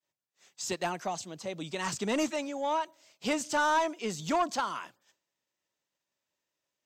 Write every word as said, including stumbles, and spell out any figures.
Sit down across from a table. You can ask him anything you want. His time is your time.